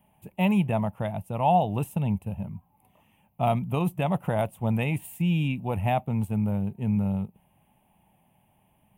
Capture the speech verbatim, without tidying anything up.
any Democrats at all listening to him. Um, those Democrats, when they see what happens in the in the